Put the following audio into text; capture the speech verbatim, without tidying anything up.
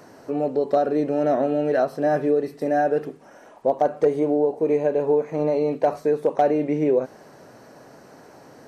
المضطر دون عموم الأصناف والاستنابة، وقد تجب وكره له حينئذ تخصيص قريبه.